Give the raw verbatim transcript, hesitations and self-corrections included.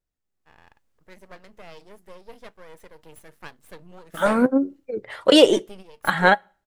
uh, principalmente a ellos, de ellos ya puedo decir, ok, soy fan, soy muy fan Ah, oye, de y, T V X. ajá.